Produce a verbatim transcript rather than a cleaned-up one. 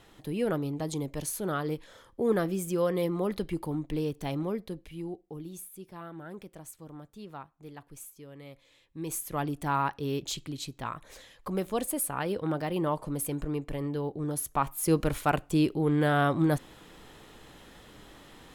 Io una mia indagine personale, una visione molto più completa e molto più olistica, ma anche trasformativa della questione mestrualità e ciclicità. Come forse sai, o magari no, come sempre mi prendo uno spazio per farti una... una